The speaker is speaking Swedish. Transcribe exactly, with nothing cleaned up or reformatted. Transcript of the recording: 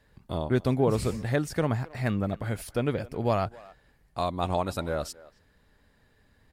Ja. Du vet, de går och så helst ska de ha händerna på höften, du vet, och bara... Ja, man har nästan deras